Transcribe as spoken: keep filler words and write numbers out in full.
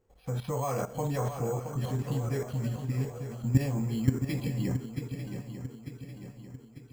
Ce sera la première fois que ce type d'activité naît en milieu étudiant.